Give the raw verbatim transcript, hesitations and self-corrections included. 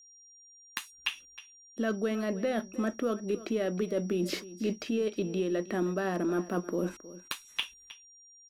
Lagweng adek ma twakgi tye abic abic gitye idye latambara ma papul.